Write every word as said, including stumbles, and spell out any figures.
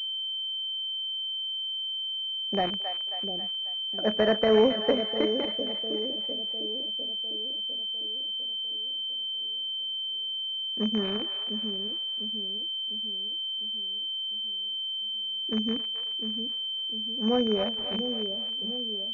Dale, dale. Espero te guste. Ujú, ujú, ujú, ujú, ujú, ujú, ujú, ujú, ujú. Muy bien, muy bien, muy bien.